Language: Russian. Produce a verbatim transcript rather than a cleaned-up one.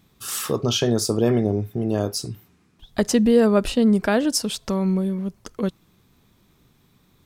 отношения со временем меняются. А тебе вообще не кажется, что мы вот